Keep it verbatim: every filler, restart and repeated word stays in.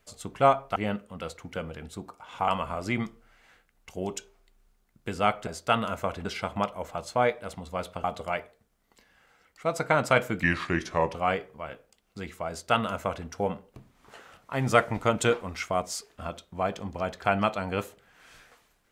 Zug klar, und das tut er mit dem Zug Dame H sieben, droht besagtes dann einfach das Schachmatt auf H zwei, das muss Weiß parat drei. Schwarz hat keine Zeit für G schlicht H drei, weil sich Weiß dann einfach den Turm einsacken könnte und Schwarz hat weit und breit keinen Mattangriff.